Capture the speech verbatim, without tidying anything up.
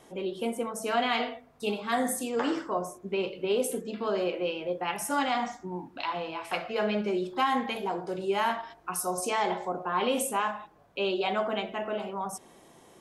inteligencia emocional, quienes han sido hijos de, de ese tipo de, de, de personas eh, afectivamente distantes, la autoridad asociada a la fortaleza eh, y a no conectar con las emociones,